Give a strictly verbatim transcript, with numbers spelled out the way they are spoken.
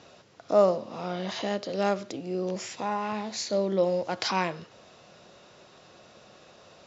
Oh, I had loved you for so long a time.